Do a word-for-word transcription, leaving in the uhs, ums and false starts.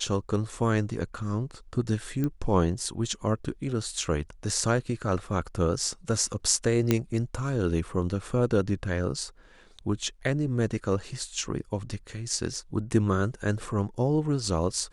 shall confine the account to the few points which are to illustrate the psychical factors, thus abstaining entirely from the further details which any medical history of the cases would demand, and from all results